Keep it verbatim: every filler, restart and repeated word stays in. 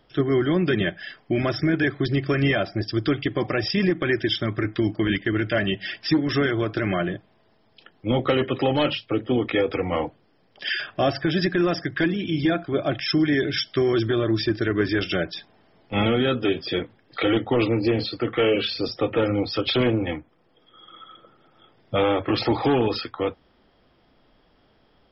Що ви у Лондоні, у мас-медіях узникла неясність. Ви тільки попросили політичного притулку в Великій Британії, ці вже його отримали? Ну, коли патлумачыць, притулок я атрымаў. А скажите, калі ласка, калі і як вы адчулі, што з Беларусі трэба з'язджаць? Ну, ведаеце, калі кожны дзень сутыкаешся з тотальным сачэннем, прыслухоўвался к